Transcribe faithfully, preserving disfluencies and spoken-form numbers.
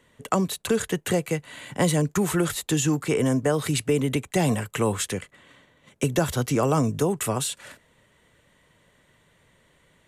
het ambt terug te trekken en zijn toevlucht te zoeken in een Belgisch Benedictijnerklooster. Ik dacht dat hij al lang dood was,